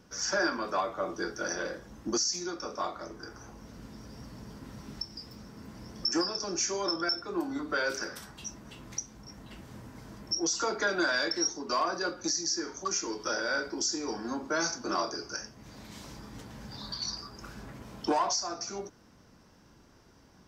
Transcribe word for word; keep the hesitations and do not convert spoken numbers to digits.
फहम अदा कर देता है, बसीरत अता कर देता है। जोनाथन शोर अमेरिकन होम्योपैथ है, उसका कहना है कि खुदा जब किसी से खुश होता है तो उसे होम्योपैथ बना देता है। तो आप साथियों